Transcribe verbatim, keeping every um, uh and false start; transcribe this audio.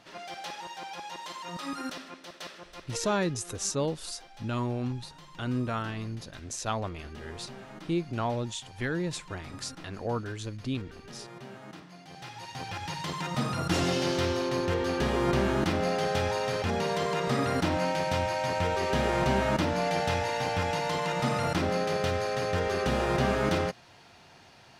Besides the sylphs, gnomes, undines, and salamanders, he acknowledged various ranks and orders of demons.